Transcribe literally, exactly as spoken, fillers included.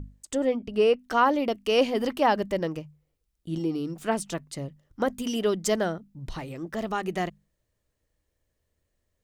ರೆಸ್ಟೋರೆಂಟ್‌ಗೆ ಕಾಲಿಡಕ್ಕೆ ಹೆದ್ರಿಕೆ ಆಗತ್ತೆ ನಂಗೆ. ಇಲ್ಲಿನ್ ಇನ್ಫ್ರಾಸ್ಟ್ರಕ್ಚರ್ ಮತ್ ಇಲ್ಲಿರೋ ಜನ ಭಯಂಕರವಾಗಿದಾರೆ.